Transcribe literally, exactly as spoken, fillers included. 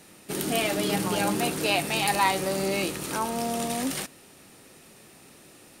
แช่ไปอย่างเดียวไม่แกะไม่อะไรเลยเอา